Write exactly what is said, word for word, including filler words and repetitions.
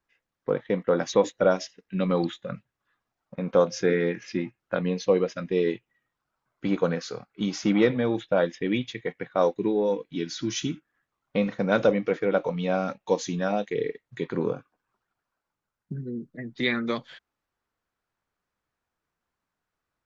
Por ejemplo, las ostras no me gustan. Entonces, sí, también soy bastante picky con eso. Y si bien me gusta el ceviche, que es pescado crudo, y el sushi, en general también prefiero la comida cocinada que, que cruda. Mm, entiendo.